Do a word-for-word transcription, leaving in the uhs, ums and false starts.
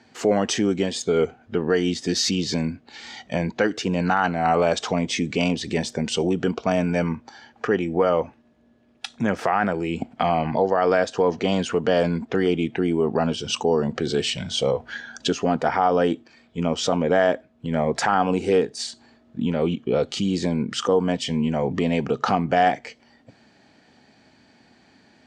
four and two against the, the Rays this season and thirteen and nine in our last twenty-two games against them. So we've been playing them pretty well. And then finally, um, over our last twelve games, we're batting three eighty-three with runners in scoring position. So just wanted to highlight, you know, some of that, you know, timely hits, you know, uh, Keys and Sko mentioned, you know, being able to come back